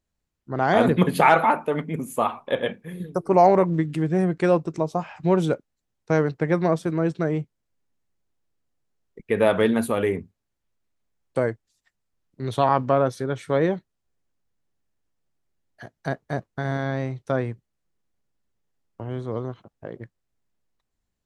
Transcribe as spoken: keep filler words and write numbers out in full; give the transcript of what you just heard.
ما انا انا عارف. مش عارف حتى مين الصح. انت طول عمرك بتجي بتهبط كده وتطلع صح مرزق. طيب انت كده ناقص ناقصنا ايه؟ كده باقي لنا سؤالين. طيب نصعب بقى الأسئلة شوية. أه أه أه. طيب عايز أقول لك على حاجة.